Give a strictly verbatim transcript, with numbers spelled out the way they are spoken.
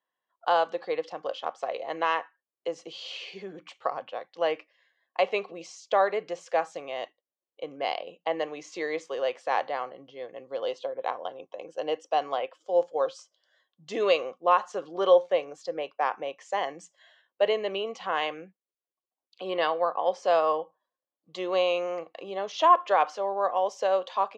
of the Creative Template Shop site. And that is a huge project. Like, I think we started discussing it in May, and then we seriously like sat down in June and really started outlining things. And it's been like full force doing lots of little things to make that make sense. But in the meantime, you know, we're also doing, you know, shop drops, or we're also talking